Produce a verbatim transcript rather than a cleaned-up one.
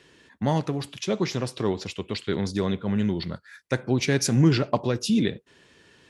Мало того, что человек очень расстроился, что то, что он сделал, никому не нужно, так получается, мы же оплатили,